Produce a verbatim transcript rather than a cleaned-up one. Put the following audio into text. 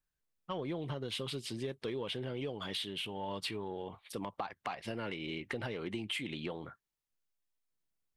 那我用它的时候是直接怼我身上用，还是说就怎么摆摆在那里，跟它有一定距离用呢？